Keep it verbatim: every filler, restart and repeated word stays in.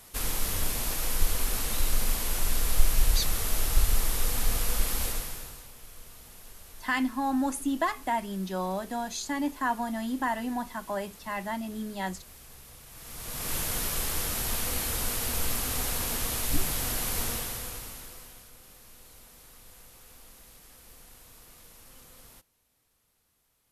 تنها مصیبت در اینجا داشتن توانایی برای متقاعد کردن نیمی از